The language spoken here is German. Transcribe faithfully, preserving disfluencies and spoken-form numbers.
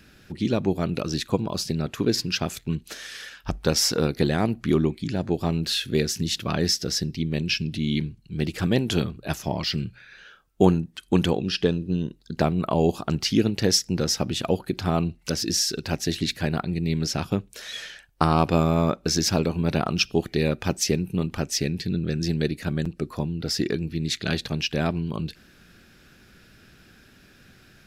Biologielaborant, also ich komme aus den Naturwissenschaften, habe das äh, gelernt. Biologielaborant, wer es nicht weiß, das sind die Menschen, die Medikamente erforschen und unter Umständen dann auch an Tieren testen. Das habe ich auch getan. Das ist tatsächlich keine angenehme Sache. Aber es ist halt auch immer der Anspruch der Patienten und Patientinnen, wenn sie ein Medikament bekommen, dass sie irgendwie nicht gleich dran sterben. Und